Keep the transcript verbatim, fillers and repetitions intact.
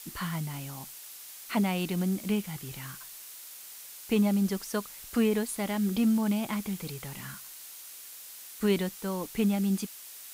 바하나요. 하나의 이름은 레갑이라. 베냐민 족속 부에롯 사람 림몬의 아들들이더라. 부에롯도 베냐민 집